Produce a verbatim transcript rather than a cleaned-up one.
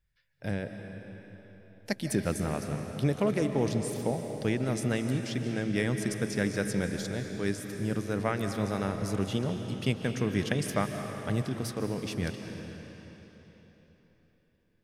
Taki cytat znalazłem. Ginekologia i położnictwo to jedna z najmniej przygnębiających specjalizacji medycznych, bo jest nierozerwalnie związana z rodziną i pięknem człowieczeństwa, a nie tylko z chorobą i śmiercią.